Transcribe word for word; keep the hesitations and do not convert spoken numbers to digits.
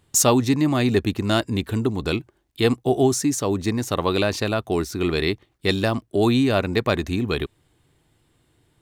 സൗജന്യമായി ലഭിക്കുന്ന നിഘണ്ടു മുതൽ എംഒഒസി സൗജന്യ സർവകലാശാല കോഴ്സുകൾ വരെ എല്ലാം ഒഇആറിന്റെ പരിധിയിൽ വരും.